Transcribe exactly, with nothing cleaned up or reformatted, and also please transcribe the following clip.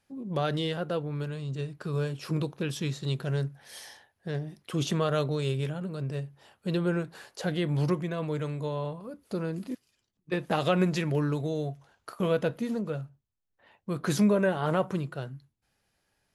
많이 하다 보면은 이제 그거에 중독될 수 있으니까는 예, 조심하라고 얘기를 하는 건데 왜냐면은 자기 무릎이나 뭐 이런 것들은 내 나가는 줄 모르고 그걸 갖다 뛰는 거야. 뭐 그 순간에 안 아프니까.